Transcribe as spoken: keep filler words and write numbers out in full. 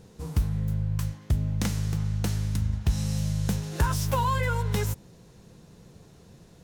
Наш